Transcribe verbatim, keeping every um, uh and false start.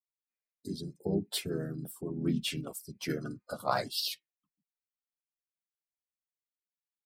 is an old term for region of the German Reich.